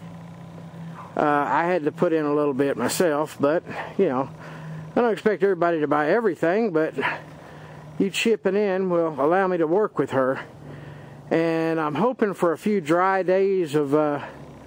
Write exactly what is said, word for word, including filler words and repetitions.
Uh, I had to put in a little bit myself, but, you know, I don't expect everybody to buy everything, but you chipping in will allow me to work with her. And I'm hoping for a few dry days of uh,